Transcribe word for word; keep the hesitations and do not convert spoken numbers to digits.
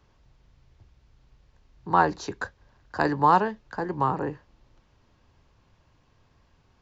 мальчик кальмары кальмары